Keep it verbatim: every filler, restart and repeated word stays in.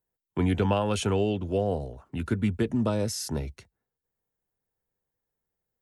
When you demolish an old wall, you could be bitten by a snake.